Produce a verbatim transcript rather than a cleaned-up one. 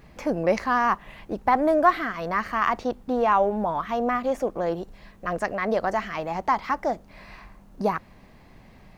ถึงเลยค่ะอีกแป๊บนึงก็หายนะคะอาทิตย์เดียวหมอให้มากที่สุดเลยหลังจากนั้นเดี๋ยวก็จะหายแล้วแต่ถ้าเกิดอยาก